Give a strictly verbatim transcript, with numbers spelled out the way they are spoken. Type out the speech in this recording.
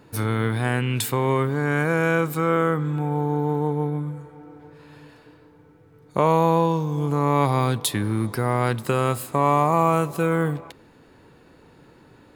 ever and forevermore. All laud to God the Father,